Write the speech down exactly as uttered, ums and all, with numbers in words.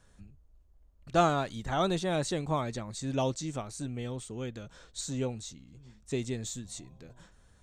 嗯，当然、啊，以台湾的现在的现况来讲，其实劳基法是没有所谓的试用期这件事情的。